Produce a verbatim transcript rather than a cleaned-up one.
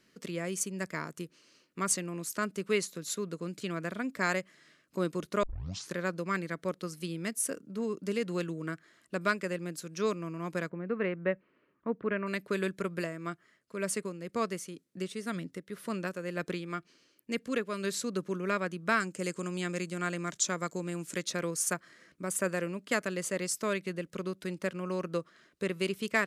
ai sindacati. Ma se nonostante questo il Sud continua ad arrancare, come purtroppo mostrerà domani il rapporto Svimez, du- delle due l'una. La Banca del Mezzogiorno non opera come dovrebbe, oppure non è quello il problema, con la seconda ipotesi decisamente più fondata della prima. Neppure quando il Sud pullulava di banche l'economia meridionale marciava come un Frecciarossa. Basta dare un'occhiata alle serie storiche del prodotto interno lordo per verificare